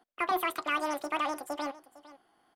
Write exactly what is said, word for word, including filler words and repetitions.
open source technology means people don't need to keep in